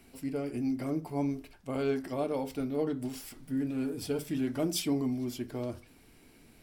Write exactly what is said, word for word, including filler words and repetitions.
wieder in Gang kommt, weil gerade auf der Nörgelbuff-Bühne sehr viele ganz junge Musiker